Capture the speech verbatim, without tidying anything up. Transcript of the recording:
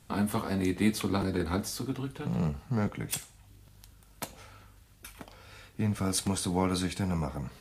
Einfach eine Idee zu lange den Hals zugedrückt hat? Hm, möglich. Jedenfalls musste Walter sich dünne machen.